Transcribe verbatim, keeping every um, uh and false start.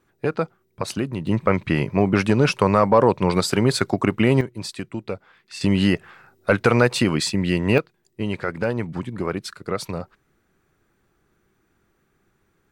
Это последний день Помпеи. Мы убеждены, что наоборот, нужно стремиться к укреплению института семьи. Альтернативы семье нет и никогда не будет, говорится как раз на